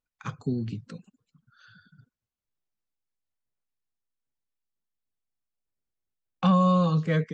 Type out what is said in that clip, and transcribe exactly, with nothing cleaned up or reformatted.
aku gitu. Oh, oke oke.